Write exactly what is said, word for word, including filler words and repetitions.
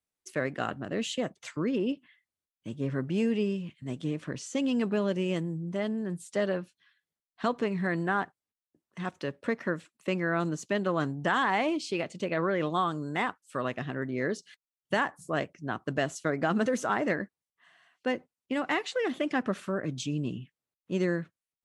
fairy godmothers. She had three. They gave her beauty and they gave her singing ability. And then instead of helping her not have to prick her finger on the spindle and die, she got to take a really long nap for like a hundred years. That's like not the best fairy godmothers either. But, you know, actually, I think I prefer a genie, either